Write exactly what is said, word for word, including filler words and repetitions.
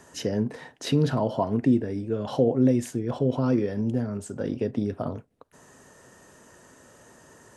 前清朝皇帝的一个后类似于后花园这样子的一个地方。